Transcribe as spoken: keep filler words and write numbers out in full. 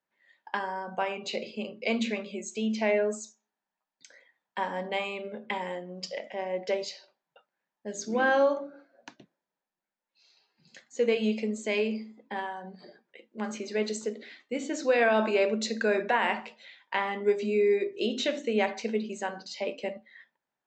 uh, by enter- entering his details, uh, name and uh, date as well. So there you can see, um, once he's registered, this is where I'll be able to go back and review each of the activities undertaken